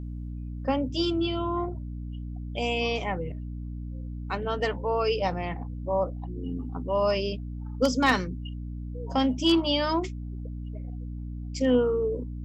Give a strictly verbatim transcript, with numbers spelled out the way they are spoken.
Continue. Eh, a ver. Another boy. A ver. Boy, a boy. Guzmán. Continue to